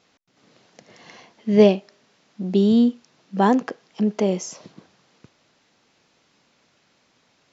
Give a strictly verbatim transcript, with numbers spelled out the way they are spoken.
The би банк мтс